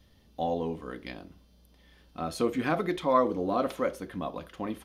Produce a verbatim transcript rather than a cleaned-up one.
all over again. Uh, so if you have a guitar with a lot of frets that come up, like twenty-four